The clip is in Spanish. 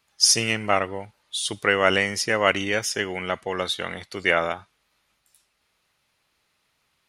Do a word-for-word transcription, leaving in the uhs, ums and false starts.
Sin embargo, su prevalencia varía según la población estudiada.